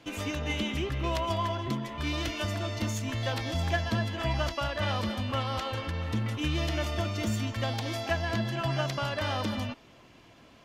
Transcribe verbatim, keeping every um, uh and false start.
de licor y en las nochecitas busca la droga para fumar y en las nochecitas busca la droga para fumar.